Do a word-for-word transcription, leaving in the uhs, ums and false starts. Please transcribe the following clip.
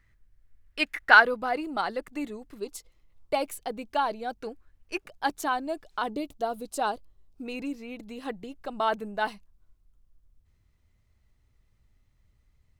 ਇੱਕ ਕਾਰੋਬਾਰੀ ਮਾਲਕ ਦੇ ਰੂਪ ਵਿੱਚ, ਟੈਕਸ ਅਧਿਕਾਰੀਆਂ ਤੋਂ ਇੱਕ ਅਚਾਨਕ ਆਡਿਟ ਦਾ ਵਿਚਾਰ ਮੇਰੀ ਰੀੜ੍ਹ ਦੀ ਹੱਡੀ ਕੰਬਾ ਦਿੰਦਾ ਹੈ।